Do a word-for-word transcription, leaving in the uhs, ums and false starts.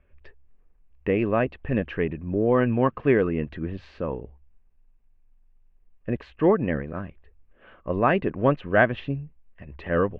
daylight penetrated more and more clearly into his soul. An extraordinary light, a light at once ravishing and terrible.